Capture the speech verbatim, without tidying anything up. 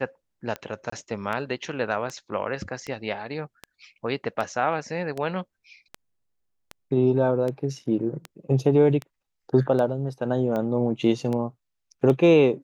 sea, la trataste mal, de hecho le dabas flores casi a diario. Oye, te pasabas, ¿eh? De bueno. Sí, la verdad que sí. En serio, Eric, tus palabras me están ayudando muchísimo. Creo que